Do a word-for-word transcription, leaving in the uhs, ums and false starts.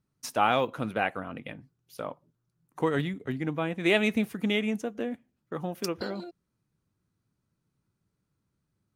style comes back around again. So, Corey, are you are you going to buy anything? Do they have anything for Canadians up there for home field apparel?